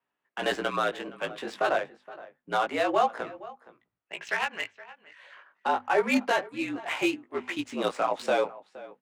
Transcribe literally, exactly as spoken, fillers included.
and is an Emergent Ventures Fellow. Nadia, welcome. Thanks for having me. Uh, I read that you hate repeating yourself, so